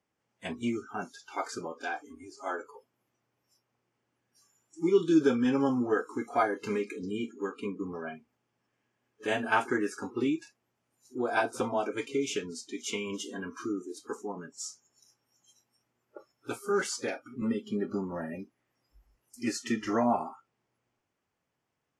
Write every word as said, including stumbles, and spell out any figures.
And Hugh Hunt talks about that in his article. We'll do the minimum work required to make a neat working boomerang. Then, after it is complete, we'll add some modifications to change and improve its performance. The first step in making the boomerang is to draw